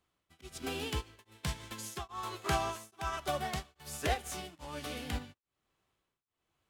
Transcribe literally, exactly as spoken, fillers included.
Пітьмі сон проспатове в серці моїм.